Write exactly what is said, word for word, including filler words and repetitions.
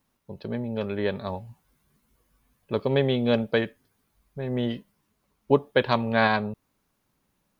ผมจะไม่มีเงินเรียนเอาแล้วก็ไม่มีเงินไปไม่มีวุฒิไปทำงาน